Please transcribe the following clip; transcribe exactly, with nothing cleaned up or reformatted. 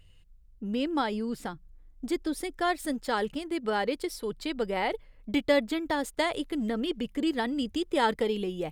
में मायूस आं जे तुसें घर संचालकें दे बारे च सोचे बगैर डिटर्जैंट आस्तै इक नमीं बिक्करी रणनीति त्यार करी लेई ऐ।